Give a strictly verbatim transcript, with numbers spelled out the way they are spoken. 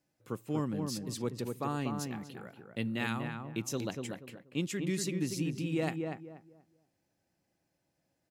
Performance, Performance is what is defines, what defines Acura. Acura. And now, and now it's, electric. it's electric. Introducing, Introducing the Z D X.